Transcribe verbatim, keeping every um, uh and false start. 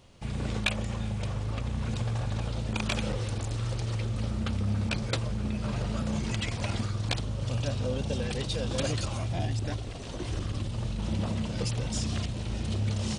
Ahorita a la derecha, a la derecha. Ahí está. Ahí está, sí.